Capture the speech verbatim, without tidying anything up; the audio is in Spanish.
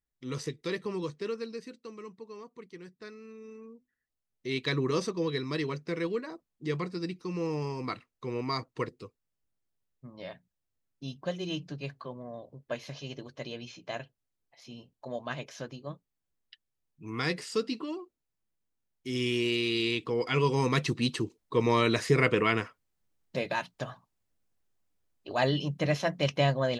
Los sectores como costeros del desierto, hombre, un poco más porque no es tan eh, caluroso, como que el mar igual te regula, y aparte tenéis como mar, como más puerto. Ya. ¿Y cuál dirías tú que es como un paisaje que te gustaría visitar? Así como más exótico. Más exótico, y como, algo como Machu Picchu, como la sierra peruana. Te capto. Igual interesante el tema como de